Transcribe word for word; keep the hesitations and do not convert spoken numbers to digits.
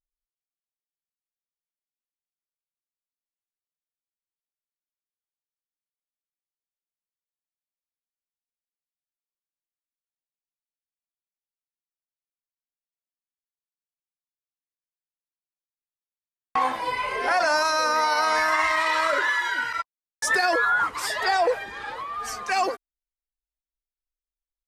Hello! Stealth! Stealth! Stealth!